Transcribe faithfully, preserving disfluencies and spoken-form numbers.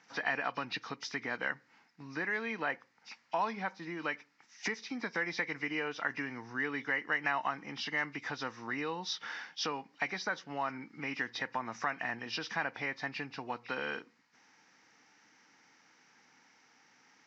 to edit a bunch of clips together. Literally, like, all you have to do, like, fifteen to thirty second videos are doing really great right now on Instagram because of Reels. So I guess that's one major tip on the front end, is just kind of pay attention to what the